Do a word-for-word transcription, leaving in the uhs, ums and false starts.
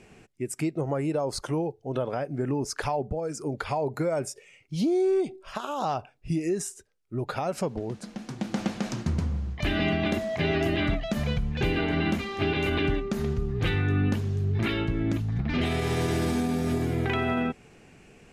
Jetzt geht nochmal jeder aufs Klo und dann reiten wir los. Cowboys und Cowgirls. Jeha! Hier ist Lokalverbot.